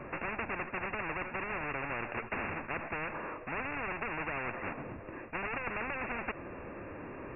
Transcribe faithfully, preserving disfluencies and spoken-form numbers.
கண்டு செலுத்துகின்ற மிகப்பெரிய ஊடகமா இருக்கு. அப்போ மொழி வந்து மிக அவசியம். நம்மளோட நல்ல விஷயம்